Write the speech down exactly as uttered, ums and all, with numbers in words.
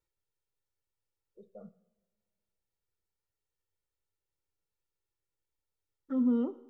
Justo. Ujú.